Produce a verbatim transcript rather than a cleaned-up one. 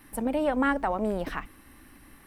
จะไม่ได้เยอะมากแต่ว่ามีค่ะ